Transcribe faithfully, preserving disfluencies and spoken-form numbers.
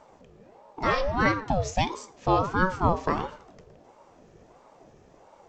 nine one two six four four four five.